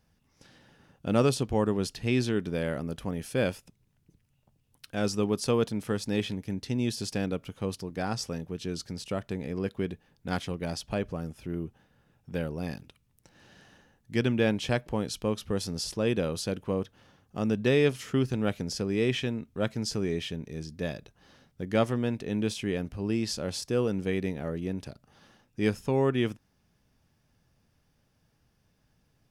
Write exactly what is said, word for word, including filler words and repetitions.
Another supporter was tasered there on the twenty-fifth, as the Wet'suwet'en First Nation continues to stand up to Coastal GasLink, which is constructing a liquid natural gas pipeline through their land. Gidimt'en Checkpoint spokesperson Slado said, quote, "On the day of truth and reconciliation, reconciliation is dead. The government, industry, and police are still invading our Yintah. The authority of